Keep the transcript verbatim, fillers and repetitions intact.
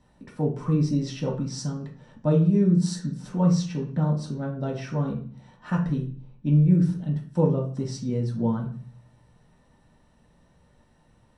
For praises shall be sung by youths who thrice shall dance around thy shrine, happy in youth and full of this year's wine.